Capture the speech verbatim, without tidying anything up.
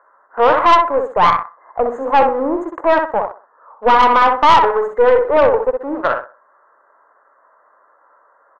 Her hat was back, and she had me to care for, while my father was very ill with a fever.